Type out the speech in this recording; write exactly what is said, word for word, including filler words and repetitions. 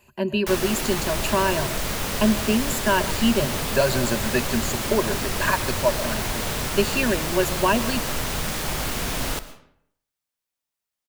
and be released until trial, and things got heated. Dozens of the victims' supporters attacked the Clark County police. The hearing was widely